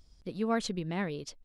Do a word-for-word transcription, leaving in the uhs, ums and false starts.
that you are to be married.